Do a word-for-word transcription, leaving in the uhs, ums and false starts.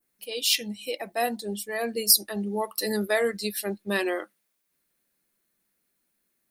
On occasion he abandoned realism and worked in a very different manner.